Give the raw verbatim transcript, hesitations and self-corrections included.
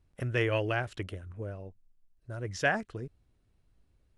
And they all laughed again. Well, not exactly.